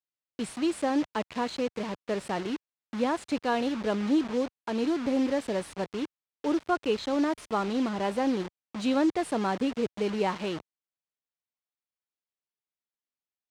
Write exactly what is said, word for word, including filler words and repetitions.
इसवी सन अठराशे त्र्याहत्तर साली याच ठिकाणी ब्रह्मीभूत अनिऋद्धेंद्र सरस्वती उर्फ केशवनाथ स्वामी महाराजांनी जिवंत समाधी घेतलेली आहे.